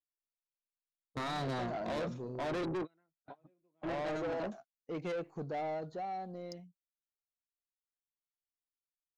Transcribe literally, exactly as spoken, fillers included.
हाँ हाँ। और अब और एक दो गाना, और एक दो गाने का और नाम बताओ। एक है खुदा जाने।